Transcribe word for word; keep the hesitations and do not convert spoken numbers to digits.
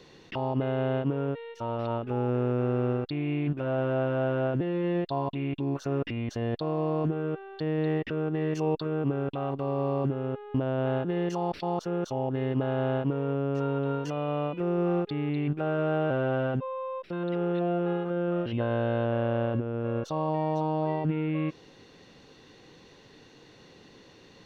처음에는 작은 인간의 어디부서 빛의 대전의 조금을 받아는 만에서 스스로의 맘을 작은 인간 쓰야는 섬이